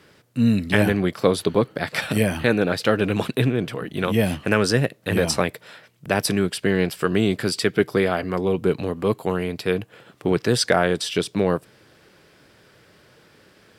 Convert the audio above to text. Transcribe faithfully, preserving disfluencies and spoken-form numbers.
Mm, yeah. And then we closed the book back up. Yeah. And then I started them on inventory, you know, yeah. and that was it. And yeah. it's like, that's a new experience for me because typically I'm a little bit more book oriented. But with this guy, it's just more